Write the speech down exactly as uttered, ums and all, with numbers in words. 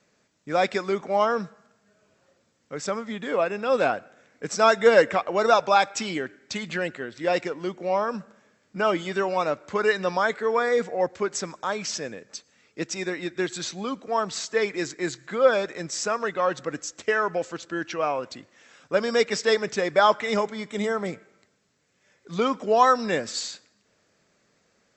You like it lukewarm? Oh, some of you do. I didn't know that. It's not good. What about black tea or tea drinkers? Do you like it lukewarm? No, you either want to put it in the microwave or put some ice in it. It's either, there's this lukewarm state is, is good in some regards, but it's terrible for spirituality. Let me make a statement today. Balcony, hope you can hear me. Lukewarmness